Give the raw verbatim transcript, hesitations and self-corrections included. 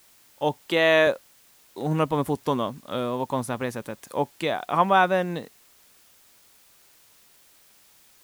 Och eh, hon höll på med foton då, och var konstnär på det sättet. Och eh, han var även